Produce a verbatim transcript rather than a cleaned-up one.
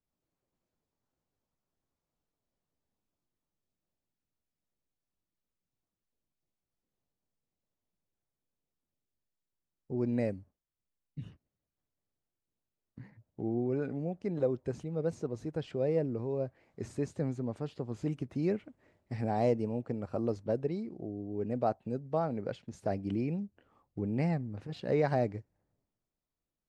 وننام. وممكن لو التسليمة بس بسيطة شوية، اللي هو السيستمز ما فيهاش تفاصيل كتير، احنا عادي ممكن نخلص بدري ونبعت نطبع، ما نبقاش مستعجلين وننام، ما فيهاش اي حاجة.